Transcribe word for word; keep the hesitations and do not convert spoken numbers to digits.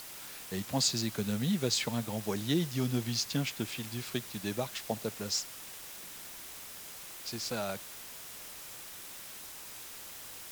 Et il prend ses économies, il va sur un grand voilier, il dit au novice, tiens, je te file du fric, tu débarques, je prends ta place. C'est ça.